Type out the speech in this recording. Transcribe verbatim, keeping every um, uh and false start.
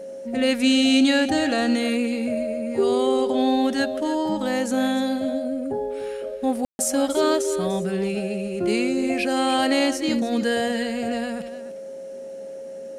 Les vignes de l'année auront de beaux raisins. On voit se rassembler déjà les hirondelles